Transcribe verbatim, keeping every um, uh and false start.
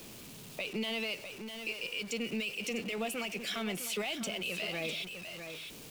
Right? None of it, none of it, it didn't make, it didn't, there wasn't like a common thread to any of it. Right.